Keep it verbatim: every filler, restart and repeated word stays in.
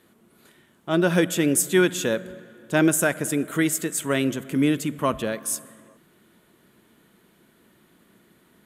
Under Ho Ching's stewardship, Temasek has increased its range of community projects